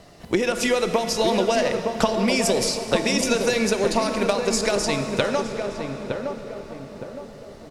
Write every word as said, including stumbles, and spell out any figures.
We hit a few other bumps along the way, called measles. Like, these are the things that we're talking about discussing. They're not discussing. They're not